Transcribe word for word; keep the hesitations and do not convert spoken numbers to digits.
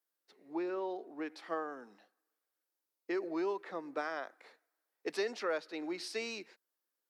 will return. It will come back. It's interesting. We see